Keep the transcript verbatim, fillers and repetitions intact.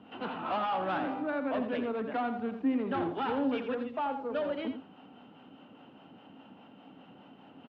All right. It doesn't have anything okay. with a concertina. No, well, see, it's impossible. No, it is.